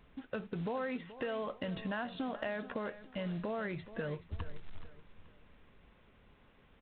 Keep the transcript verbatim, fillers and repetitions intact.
of the Boryspil International Airport in Boryspil.